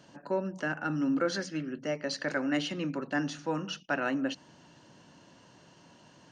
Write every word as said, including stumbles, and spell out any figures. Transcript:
Compta amb nombroses biblioteques que reuneixen importants fons per a la investigació.